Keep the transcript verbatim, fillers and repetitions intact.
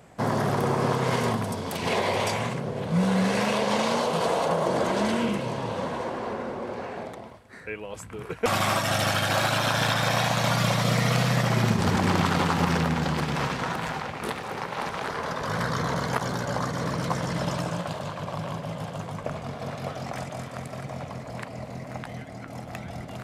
They lost it.